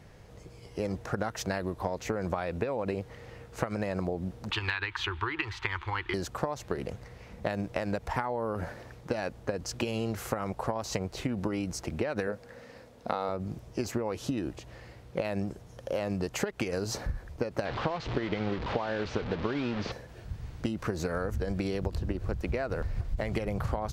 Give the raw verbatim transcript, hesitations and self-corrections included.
in production agriculture and viability from an animal genetics or breeding standpoint is crossbreeding. And, and the power that, that's gained from crossing two breeds together um, is really huge. And, and the trick is that that crossbreeding requires that the breeds be preserved and be able to be put together. And getting cross